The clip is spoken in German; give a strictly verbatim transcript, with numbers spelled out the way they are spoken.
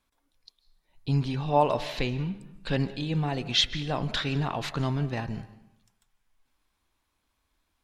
In die Hall of Fame können ehemalige Spieler und Trainer aufgenommen werden.